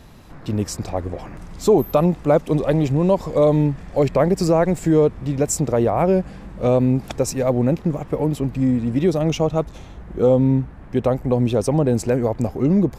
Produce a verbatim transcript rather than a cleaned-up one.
die nächsten Tage, Wochen. So, dann bleibt uns eigentlich nur noch ähm, euch Danke zu sagen für die letzten drei Jahre, ähm, dass ihr Abonnenten wart bei uns und die, die Videos angeschaut habt. Ähm, wir danken noch Michael Sommer, der den Slam überhaupt nach Ulm gebracht